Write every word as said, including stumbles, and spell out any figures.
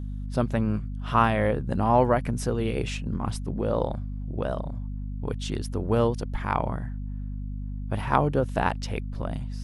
Something higher than all reconciliation must the will will, which is the will to power. But how doth that take place?